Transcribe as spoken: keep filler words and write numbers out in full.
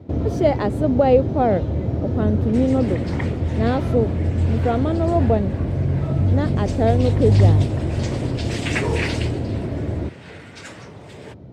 Hyɛ asebɔ yi kɔr ɔkwantuni no do. Nanso mframa no robɔ no na atar no pagya.